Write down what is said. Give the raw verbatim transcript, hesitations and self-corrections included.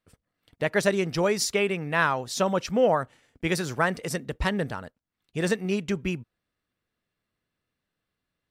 Decker said he enjoys skating now so much more because his rent isn't dependent on it. He doesn't need to be